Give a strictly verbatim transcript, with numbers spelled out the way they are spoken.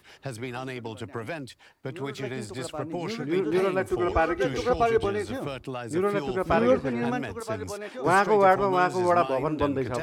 has been unable to prevent, but which it is disproportionately painful to shortages of fertilizer, fuel, food, and medicines.